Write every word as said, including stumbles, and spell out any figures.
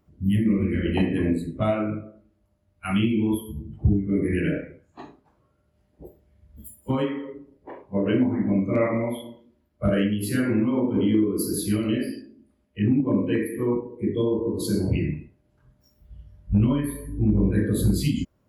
miembros del gabinete municipal, amigos, público en general. Hoy volvemos a encontrarnos para iniciar un nuevo periodo de sesiones en un contexto que todos conocemos bien. No es un contexto sencillo.